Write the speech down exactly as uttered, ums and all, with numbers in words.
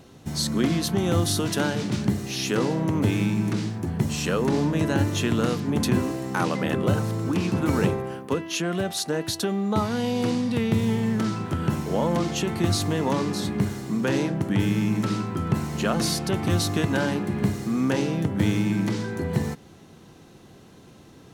Squeeze me oh so tight, show me, show me that you love me too. Alaman left, weave the ring, put your lips next to mine, dear. Won't you kiss me once, baby? Just a kiss goodnight, maybe.